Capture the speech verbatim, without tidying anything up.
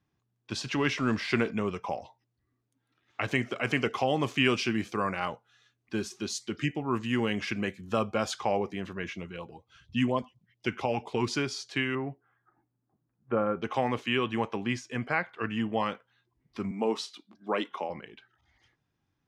the Situation Room shouldn't know the call. I think th- I think the call on the field should be thrown out. This this the people reviewing should make the best call with the information available. Do you want the call closest to the the call on the field? Do you want the least impact, or do you want the most right call made?